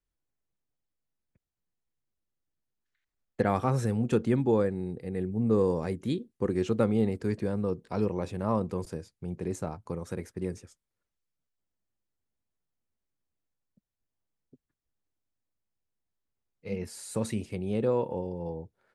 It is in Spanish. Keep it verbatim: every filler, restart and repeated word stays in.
¿Trabajás hace mucho tiempo en, en el mundo I T? Porque yo también estoy estudiando algo relacionado, entonces me interesa conocer experiencias. Eh, ¿sos ingeniero o...?